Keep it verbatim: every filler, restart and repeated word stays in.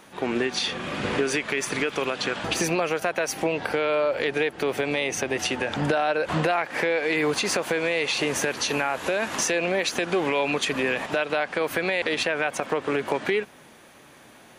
Cum, deci, eu zic că e strigător la cer. Știți, majoritatea spun că e dreptul femeii să decide. Dar dacă e ucisă o femeie și însărcinată, se numește dublu omucidire. Dar dacă o femeie își ia viața propriului copil,